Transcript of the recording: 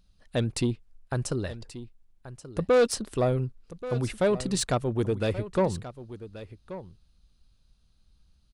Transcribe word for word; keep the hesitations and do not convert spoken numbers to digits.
empty and to let. The birds had flown, and we failed to discover whither they had gone.